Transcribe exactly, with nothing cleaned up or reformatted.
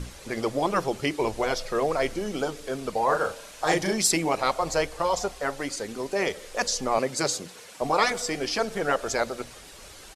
the wonderful people of West Tyrone. I do live in the border. I do see what happens. I cross it every single day. It's non-existent. And what I've seen is Sinn Féin representative